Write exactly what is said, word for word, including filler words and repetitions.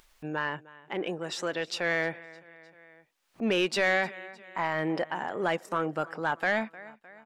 I'm uh, an English literature major and a lifelong book lover.